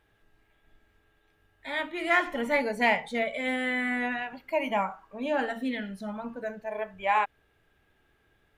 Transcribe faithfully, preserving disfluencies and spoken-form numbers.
Eh, più che altro, sai cos'è? Cioè, eh, per carità, io alla fine non sono manco tanto arrabbiata.